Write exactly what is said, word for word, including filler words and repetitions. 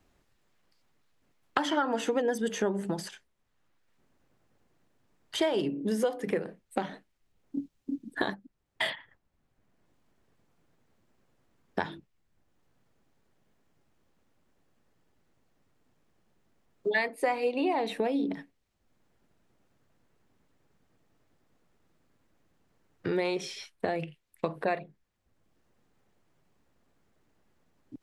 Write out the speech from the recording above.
اشهر مشروب الناس بتشربه في مصر؟ شاي، بالظبط كده، صح. صح. ما تسهليها شوية. ماشي، طيب فكري.